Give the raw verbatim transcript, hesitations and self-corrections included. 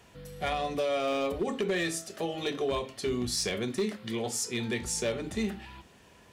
And uh, water-based only go up to seventy, gloss index seventy.